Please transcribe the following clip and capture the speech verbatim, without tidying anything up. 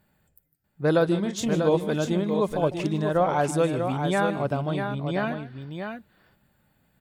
ولادیمیر چی میگفت؟ ولادیمیر میگفت آقا کلینرها اعضای وینی ان، آدمای وینی ان